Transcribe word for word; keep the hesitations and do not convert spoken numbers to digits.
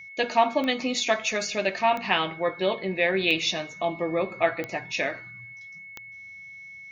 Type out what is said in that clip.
The complementing structures for the compound were built in variations on Baroque architecture.